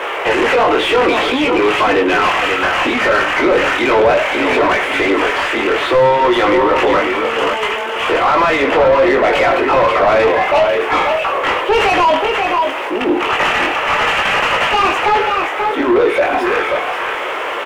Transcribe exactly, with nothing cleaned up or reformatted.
And look at all this yummy candy we're finding now. These are good. You know what? These are my favorites. These are so yummy, Ripple. Yeah, I might even put one here by Captain Hook, right? Ooh. You're really fast.